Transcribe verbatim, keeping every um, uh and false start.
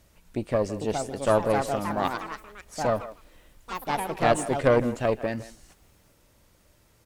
because it just it's all based on luck. So that's the code you type in.